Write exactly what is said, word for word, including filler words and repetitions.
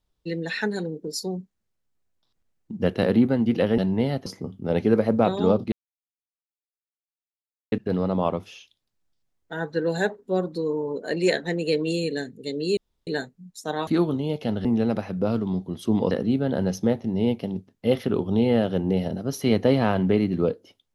اللي ملحنها لأم كلثوم. ده تقريبا دي الاغاني اللي غناها اصلا. ده انا كده بحب عبد اه، الوهاب جدا وانا ما اعرفش. عبد الوهاب برضو ليه أغاني جميلة جميلة بصراحة. في اغنيه كان غني اللي انا بحبها لام كلثوم تقريبا، انا سمعت ان هي كانت اخر اغنيه غناها انا، بس هي تايهه عن بالي دلوقتي.